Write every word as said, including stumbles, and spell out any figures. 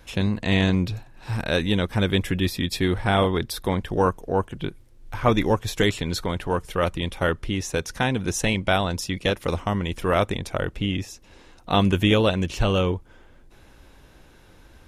and uh, you know, kind of introduce you to how it's going to work, or how the orchestration is going to work throughout the entire piece. That's kind of the same balance you get for the harmony throughout the entire piece. Um, the viola and the cello